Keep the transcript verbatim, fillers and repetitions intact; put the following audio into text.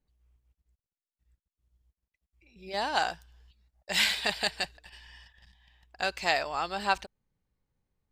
Yeah. Okay, well, I'm gonna have to